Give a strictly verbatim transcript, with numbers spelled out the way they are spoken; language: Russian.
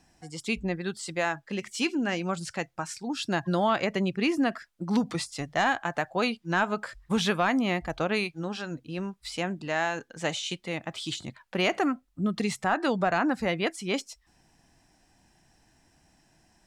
действительно ведут себя коллективно и, можно сказать, послушно, но это не признак глупости, да, а такой навык выживания, который нужен им всем для защиты от хищника. При этом внутри стада у баранов и овец есть